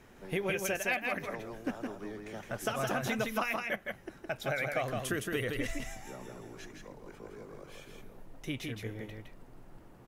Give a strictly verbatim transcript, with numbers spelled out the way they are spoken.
He would have said, said Edward! Edward. Stop touching the fire! That's why they call him Truth Beard. Teacher Beard.